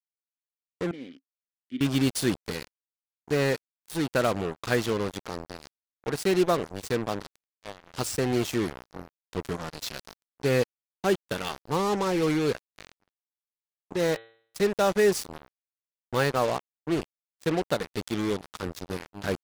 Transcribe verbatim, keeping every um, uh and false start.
で、ギリギリ着いて、で、着いたらもう会場の時間で、俺整理番号にせんばんだった。はっせんにん収容、東京ガーデンシアター。で、入ったら、まあまあ余裕や。で、センターフェンスの前側に背もたれできるような感じで入っ